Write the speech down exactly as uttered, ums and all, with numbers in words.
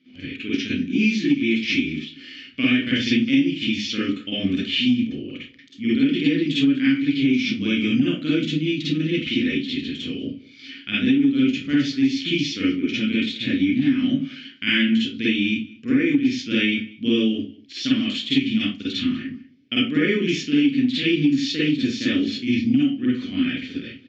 which can easily be achieved by pressing any keystroke on the keyboard. You're going to get into an application where you're not going to need to manipulate it at all. And then you're going to press this keystroke, which I'm going to tell you now, and the Braille display will start ticking up the time. A Braille display containing status cells is not required for this.